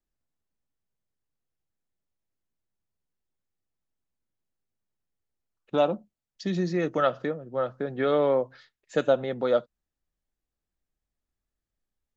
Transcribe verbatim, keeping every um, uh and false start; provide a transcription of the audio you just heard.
Claro. Sí, sí, sí, es buena opción, es buena opción. Yo quizá también voy a